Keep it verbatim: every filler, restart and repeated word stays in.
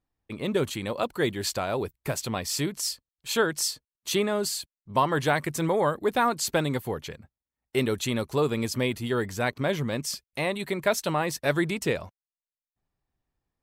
Indochino upgrade your style with customized suits, shirts, chinos, bomber jackets, and more without spending a fortune. Indochino clothing is made to your exact measurements, and you can customize every detail.